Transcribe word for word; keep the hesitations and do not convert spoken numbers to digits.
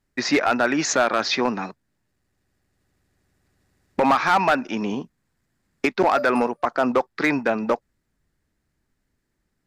sisi analisa rasional, pemahaman ini itu adalah merupakan doktrin dan dok